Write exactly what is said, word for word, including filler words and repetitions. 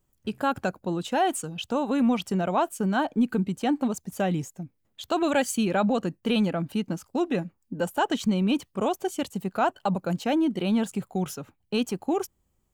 И как так получается, что вы можете нарваться на некомпетентного специалиста? Чтобы в России работать тренером в фитнес-клубе, достаточно иметь просто сертификат об окончании тренерских курсов. Эти курсы